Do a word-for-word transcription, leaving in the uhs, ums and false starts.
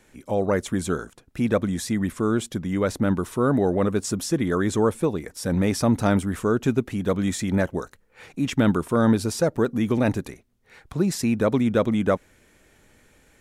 All rights reserved. P W C refers to the U S member firm or one of its subsidiaries or affiliates and may sometimes refer to the P W C network. Each member firm is a separate legal entity. Please see w w w